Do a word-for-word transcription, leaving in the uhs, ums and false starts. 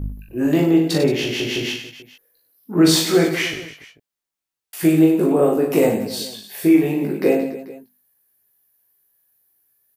limitation, restriction, feeling the world against, feeling again,